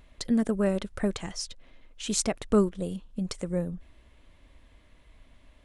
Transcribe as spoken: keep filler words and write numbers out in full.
another word of protest, she stepped boldly into the room.